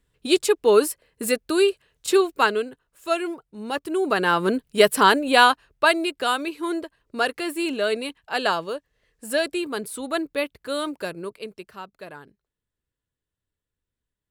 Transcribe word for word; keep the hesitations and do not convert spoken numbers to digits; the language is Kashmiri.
یہِ چھُ پوٚز زِ تُہۍ چھِو پنُن فرم متنوع بناوُن یژھان یا پننہِ کامہِ ہُنٛد مرکزی لٲنہِ علاوٕ ذٲتی منصوبن پٮ۪ٹھ کٲم کرنُک انتخاب کران۔